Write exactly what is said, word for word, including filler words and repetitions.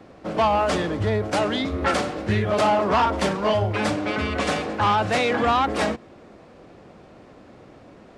Bar in a gay Paris, people are rock and roll. Are they rockin'?